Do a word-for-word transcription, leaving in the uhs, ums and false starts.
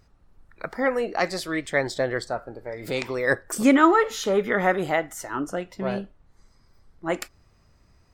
Apparently, I just read transgender stuff into very vague lyrics. You know what Shave Your Heavy Head sounds like to what? me? Like